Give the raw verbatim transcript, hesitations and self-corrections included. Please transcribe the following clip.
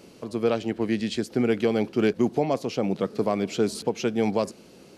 bardzo wyraźnie powiedzieć, jest tym regionem, który był po macoszemu traktowany przez poprzednią władzę.